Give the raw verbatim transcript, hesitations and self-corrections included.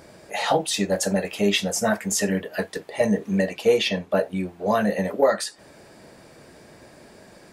helps you, that's a medication that's not considered a dependent medication, but you want it and it works,